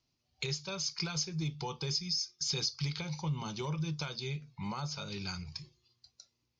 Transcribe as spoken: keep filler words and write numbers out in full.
Estas clases de hipótesis se explican con mayor detalle más adelante.